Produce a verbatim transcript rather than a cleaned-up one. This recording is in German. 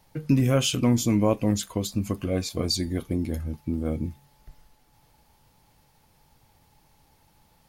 sollten die Herstellungs- und Wartungskosten vergleichsweise gering gehalten werden.